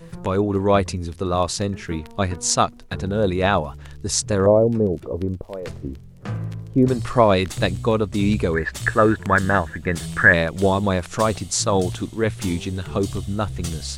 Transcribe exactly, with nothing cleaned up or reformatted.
By all the writings of the last century, I had sucked at an early hour the sterile milk of impiety. Human pride, that god of the egoist, closed my mouth against prayer, while my affrighted soul took refuge in the hope of nothingness.